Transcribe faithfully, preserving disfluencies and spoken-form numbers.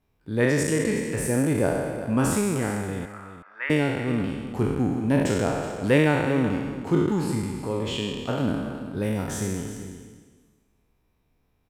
Legislative Assemblyꯗ ꯃꯁꯤꯡ ꯌꯥꯝꯅ ꯂꯩꯉꯥꯛꯂꯣꯟꯒꯤ ꯈꯨꯠꯄꯨ ꯅꯠꯇ꯭ꯔꯒ ꯂꯩꯉꯥꯛꯂꯣꯟꯒꯤ ꯈꯨꯠꯄꯨꯁꯤꯡꯒꯤ ꯀꯣꯑꯣꯂꯤꯁꯟ ꯑꯗꯨꯅ ꯂꯩꯉꯥꯛ ꯁꯦꯝꯃꯤ꯫